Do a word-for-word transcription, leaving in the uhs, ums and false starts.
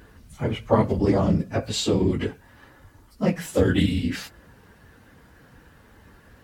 I was probably on episode like thirty.